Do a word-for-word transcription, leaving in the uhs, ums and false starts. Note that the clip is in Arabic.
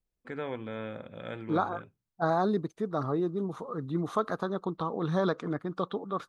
كده ولا اقل لا، ولا؟ اقل بكتير. ده هي دي المف... دي مفاجأة تانية كنت هقولها لك، انك انت تقدر